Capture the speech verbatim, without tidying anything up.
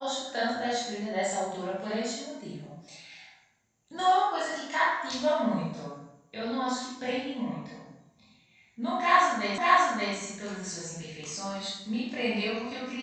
gosto tanto da Scribner dessa autora por este motivo. Não é uma coisa que cativa muito. Eu não acho que prende muito. No caso desse, no caso desse Todas as Suas Imperfeições, me prendeu porque eu queria